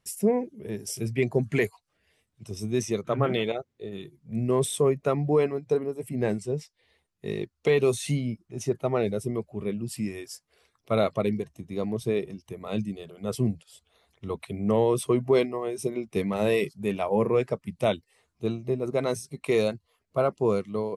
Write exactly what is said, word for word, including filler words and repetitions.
Esto es, es bien complejo. Entonces, de cierta Ujú. manera, eh, no soy tan bueno en términos de finanzas, eh, pero sí, de cierta manera, se me ocurre lucidez para, para invertir, digamos, eh, el tema del dinero en asuntos. Lo que no soy bueno es en el tema de, del ahorro de capital, del- de las ganancias que quedan para poderlo